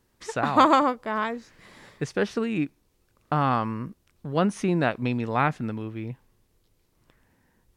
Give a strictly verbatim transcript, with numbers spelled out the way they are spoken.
south. Oh, gosh. Especially um, one scene that made me laugh in the movie